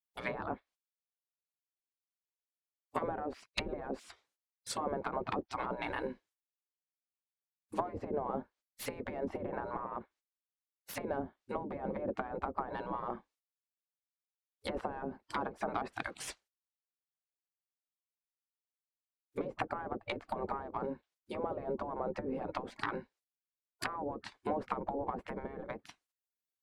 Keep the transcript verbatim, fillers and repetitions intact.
vielä. Omeros Ilias, suomentanut Otto Manninen. Voi sinua, siipien sirinän maa. Sinä, Nubian virtojen takainen maa. Jesaja kahdeksantoista yksi. Mistä kaivat itkun kaivan, jumalien tuoman tyhjän tuskan? Kauhut mustan puhuvasti mylvit.